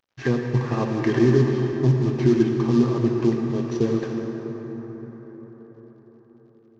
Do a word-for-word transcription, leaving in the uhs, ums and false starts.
Gärtner haben geredet und natürlich tolle Anekdoten erzählt.